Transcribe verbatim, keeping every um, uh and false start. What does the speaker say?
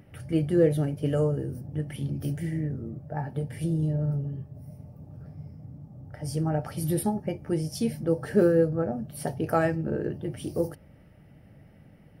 toutes les deux, elles ont été là euh, depuis le début, euh, bah, depuis euh, quasiment la prise de sang, en fait, positif. Donc, euh, voilà, ça fait quand même euh, depuis octobre.